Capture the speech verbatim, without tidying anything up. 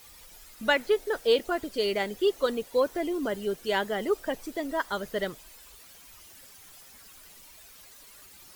బడ్జెట్ను ఏర్పాటు చేయడానికి కొన్ని కోతలు మరియు త్యాగాలు ఖచ్చితంగా అవసరం.